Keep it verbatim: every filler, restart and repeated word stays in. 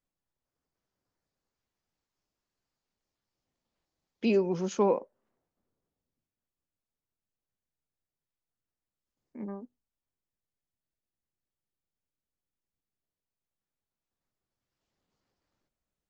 比如说，嗯，